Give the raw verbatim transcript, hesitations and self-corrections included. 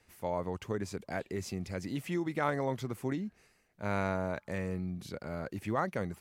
five or tweet us at, at S E N Tassie. If you'll be going along to the footy, uh, and uh, if you aren't going to